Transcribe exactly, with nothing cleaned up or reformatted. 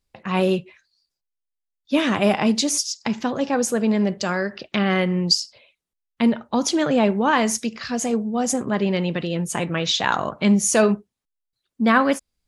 I, yeah, I, I just, I felt like I was living in the dark, and, and ultimately I was, because I wasn't letting anybody inside my shell. And so now it's